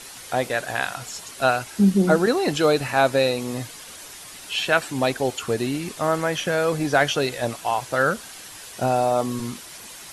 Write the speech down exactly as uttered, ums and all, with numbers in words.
I get asked. Uh, mm-hmm. I really enjoyed having Chef Michael Twitty on my show. He's actually an author. Um,